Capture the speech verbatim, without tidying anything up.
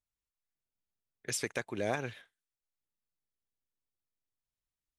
Espectacular.